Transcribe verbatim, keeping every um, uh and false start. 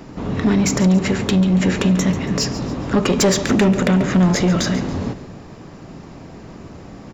Mine is turning fifteen in fifteen seconds. Okay, just don't put down the phone, I'll see you outside.